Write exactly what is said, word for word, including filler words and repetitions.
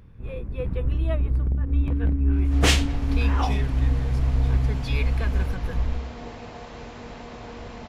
ये ये जंगली है, ये सूखा नहीं है सर्दियों में। ठीक है, अच्छा चीड़ का दरख्त है।